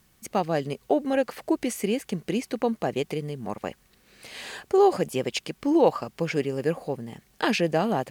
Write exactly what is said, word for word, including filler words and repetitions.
Повальный обморок вкупе с резким приступом поветренной морвы. «Плохо, девочки, плохо», – пожурила Верховная. «Ожидала от